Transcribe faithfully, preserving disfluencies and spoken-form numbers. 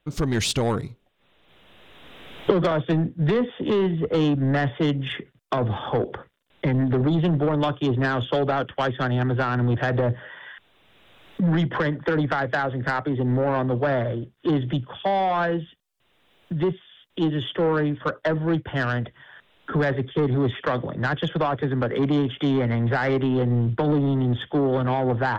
from your story? Look, Austin, this is a message of hope. And the reason Born Lucky is now sold out twice on Amazon, and we've had to reprint thirty-five thousand copies and more on the way, is because this is a story for every parent who has a kid who is struggling, not just with autism, but A D H D and anxiety and bullying in school and all of that.